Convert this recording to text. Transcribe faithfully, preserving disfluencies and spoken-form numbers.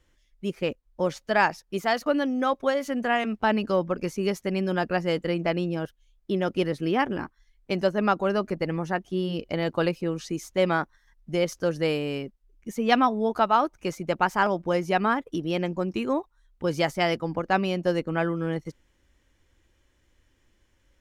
dije, ostras, ¿y sabes cuando no puedes entrar en pánico porque sigues teniendo una clase de treinta niños y no quieres liarla? Entonces me acuerdo que tenemos aquí en el colegio un sistema de estos de... que se llama walkabout, que si te pasa algo puedes llamar y vienen contigo, pues ya sea de comportamiento, de que un alumno necesita